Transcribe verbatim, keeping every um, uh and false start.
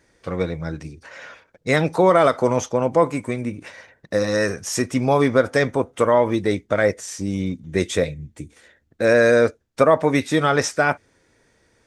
Proprio le Maldive. E ancora la conoscono pochi, quindi eh, se ti muovi per tempo trovi dei prezzi decenti. Eh, troppo vicino all'estate